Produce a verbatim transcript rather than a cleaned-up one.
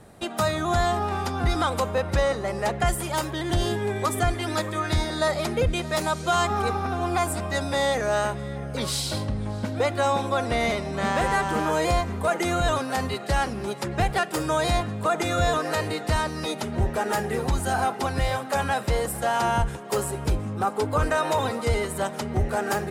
Mango pepele na kazi ambili Osandi mwetulila indi dipena pake Unazitemera Ish Beta ungo nena Beta tunoye kodiwe unanditani Beta tunoye kodiwe unanditani Ukanandiuza hapo neo kana vesa Kozi i makukonda monjeza Ukanandi